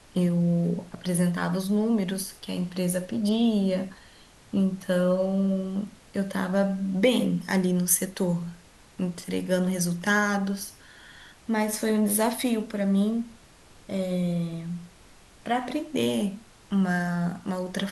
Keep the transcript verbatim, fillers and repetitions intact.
Eu apresentava os números que a empresa pedia, então eu estava bem ali no setor, entregando resultados, mas foi um desafio para mim, para aprender uma, uma outra